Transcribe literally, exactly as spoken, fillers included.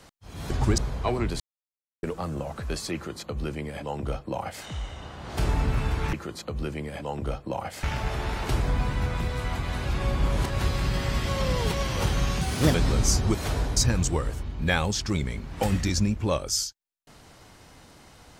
Chris, I wanted to unlock the secrets of living a longer life. Secrets of living a longer life. Limitless with Hemsworth, now streaming on Disney Plus.